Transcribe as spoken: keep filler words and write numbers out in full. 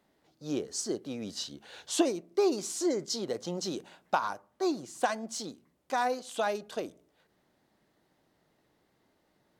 也是低于预期。所以第四季的经济把第三季该衰退